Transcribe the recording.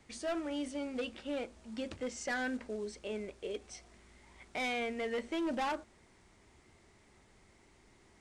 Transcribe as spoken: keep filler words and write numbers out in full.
For some reason, they can't get the sound pools in it. And the thing about